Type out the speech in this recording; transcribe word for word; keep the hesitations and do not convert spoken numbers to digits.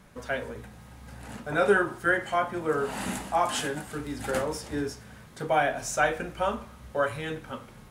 tightly. Another very popular option for these barrels is to buy a siphon pump or a hand pump.